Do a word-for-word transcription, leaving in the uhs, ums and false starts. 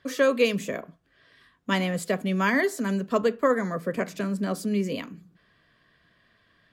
Show Game Show. My name is Stephanie Myers, and I'm the public programmer for Touchstone's Nelson Museum.